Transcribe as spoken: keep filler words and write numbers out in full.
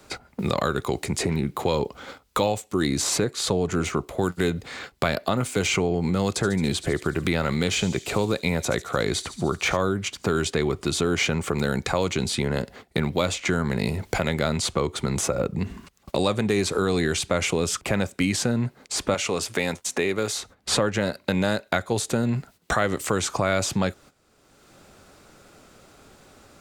And the article continued, quote, Gulf Breeze, six soldiers reported by an unofficial military newspaper to be on a mission to kill the Antichrist were charged Thursday with desertion from their intelligence unit in West Germany, Pentagon spokesman said. Eleven days earlier, Specialist Kenneth Beeson, Specialist Vance Davis, Sergeant Annette Eccleston, Private First Class Michael